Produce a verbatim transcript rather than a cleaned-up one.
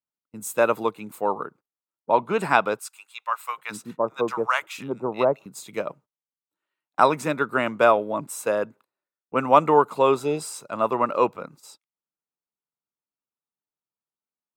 instead of looking forward, while good habits can keep our focus, keep our in, focus the direction in the direction it needs to go. Alexander Graham Bell once said, "When one door closes, another one opens.